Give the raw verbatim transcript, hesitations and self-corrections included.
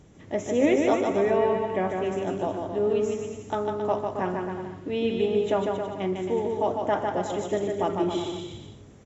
A series of biographies about Louis Ng Kok Kang, Wee Beng Chong, and Foo Hong Tatt was recently published.